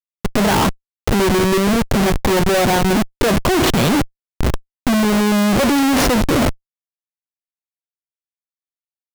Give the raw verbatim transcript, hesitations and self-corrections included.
bra. Vi vill komma på våran jobbcoachning. Mm, och det är så